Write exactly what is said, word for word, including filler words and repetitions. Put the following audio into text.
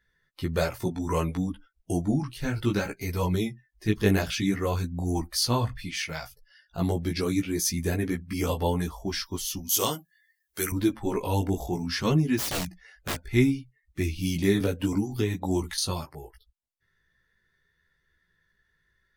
که برف و بوران بود عبور کرد و در ادامه طبق نقشه راه گرگسار پیش رفت، اما به جای رسیدن به بیابان خشک و سوزان به رود پرآب و خروشانی رسید و پی به حیله و دروغ گرگسار برد.